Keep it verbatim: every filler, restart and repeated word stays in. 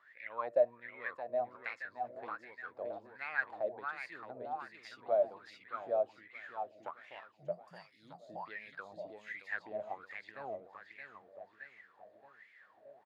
L A 在纽约在那样子大城市可以做的东西，台北就是有那么一点奇怪的东西，必须要去需要去转化转化移植别人的东西，取材别人好的东西，但我们